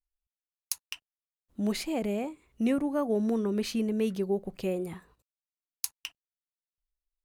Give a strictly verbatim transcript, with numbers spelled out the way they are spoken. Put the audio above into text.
Mũcere nĩ ũrugagwo mũno mĩciĩ-inĩ mĩingĩ gũkũ Kenya.